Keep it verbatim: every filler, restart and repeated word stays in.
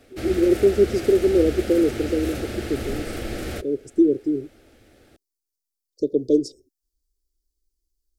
Jugar con fotos creo que me va a quitar el estrés un poquito, entonces es divertido. Se compensa.